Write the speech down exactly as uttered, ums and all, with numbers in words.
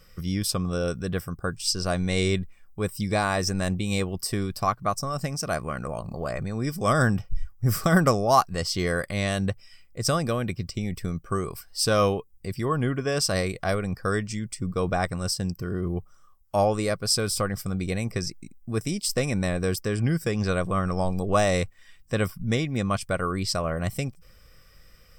review some of the, the different purchases I made with you guys, and then being able to talk about some of the things that I've learned along the way. I mean, we've learned, we've learned a lot this year, and it's only going to continue to improve. So if you're new to this, I, I would encourage you to go back and listen through all the episodes starting from the beginning, because with each thing in there, there's there's new things that I've learned along the way that have made me a much better reseller. And I think